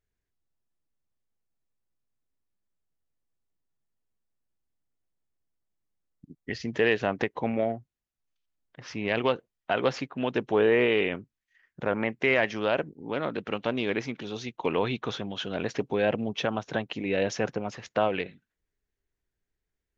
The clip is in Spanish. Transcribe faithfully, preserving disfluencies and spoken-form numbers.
Es interesante cómo, si algo, algo así como te puede realmente ayudar, bueno, de pronto a niveles incluso psicológicos, emocionales, te puede dar mucha más tranquilidad y hacerte más estable.